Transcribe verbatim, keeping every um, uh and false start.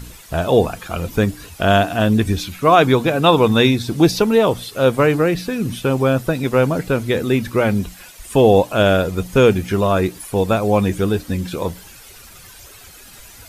uh, all that kind of thing. Uh, and if you subscribe, you'll get another one of these with somebody else uh, very, very soon. So uh, thank you very much. Don't forget Leeds Grand for uh, the third of July for that one, if you're listening sort of